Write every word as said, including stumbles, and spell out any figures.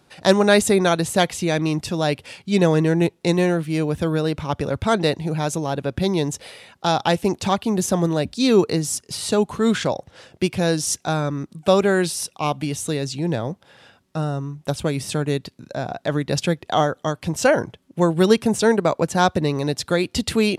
And when I say not as sexy, I mean to like, you know, in an interview with a really popular pundit who has a lot of opinions. Uh, I think talking to someone like you is so crucial because um, voters, obviously, as you know, um, that's why you started uh, Every District, are are concerned. We're really concerned about what's happening. And it's great to tweet